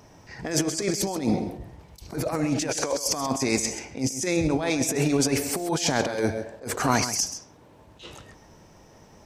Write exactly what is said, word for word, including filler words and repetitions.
And as we'll see this morning, we've only just got started in seeing the ways that he was a foreshadow of Christ.